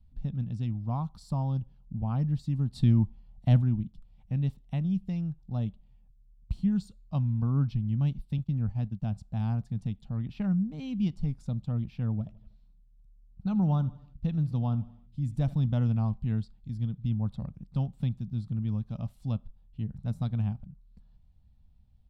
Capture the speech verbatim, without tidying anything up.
Pittman is a rock-solid wide receiver two every week. And if anything like Pierce emerging, you might think in your head that that's bad. It's going to take target share. Maybe it takes some target share away. Number one, Pittman's the one. He's definitely better than Alec Pierce. He's going to be more targeted. Don't think that there's going to be like a, a flip here. That's not going to happen.